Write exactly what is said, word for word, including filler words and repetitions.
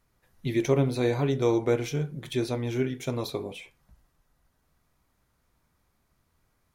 "I wieczorem zajechali do oberży, gdzie zamierzyli przenocować."